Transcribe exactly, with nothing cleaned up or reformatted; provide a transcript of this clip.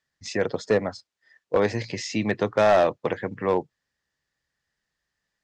ciertos temas. O a veces que sí me toca, por ejemplo,